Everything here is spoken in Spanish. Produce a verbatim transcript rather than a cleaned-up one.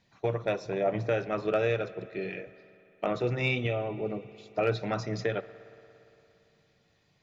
forjas eh, amistades más duraderas porque cuando sos niño, bueno, pues, tal vez son más sinceras.